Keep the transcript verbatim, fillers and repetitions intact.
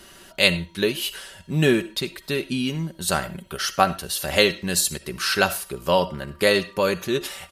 Endlich nötigte ihn sein gespanntes Verhältnis mit dem schlaff gewordenen Geldbeutel